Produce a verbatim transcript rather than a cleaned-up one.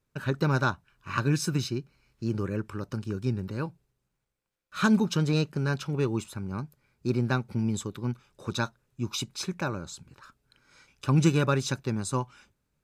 갈 때마다 악을 쓰듯이 이 노래를 불렀던 기억이 있는데요. 한국 전쟁이 끝난 천구백오십삼 년 일 인당 국민소득은 고작 육십칠 달러였습니다. 경제개발이 시작되면서